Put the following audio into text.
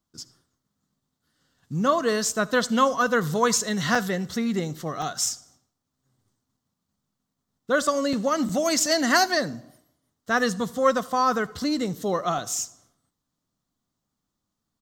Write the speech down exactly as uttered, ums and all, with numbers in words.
Notice that there's no other voice in heaven pleading for us. There's only one voice in heaven that is before the Father pleading for us.